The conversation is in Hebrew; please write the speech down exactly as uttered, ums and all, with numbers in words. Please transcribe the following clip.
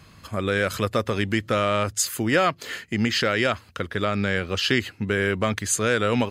על החלטת הריבית הצפויה עם מי שהיה כלכלן ראשי בבנק ישראל. היום